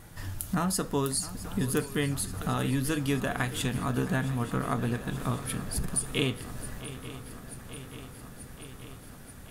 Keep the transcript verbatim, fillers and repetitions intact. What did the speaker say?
Now suppose user prints uh, user give the action other than what are available options. Suppose eight.